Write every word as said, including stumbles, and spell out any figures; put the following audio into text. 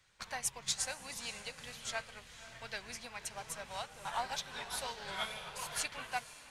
Қытай спортшысы өз елінде күресіп жатыр, ода өзге мотивация болады. Алғашқы сол секундтар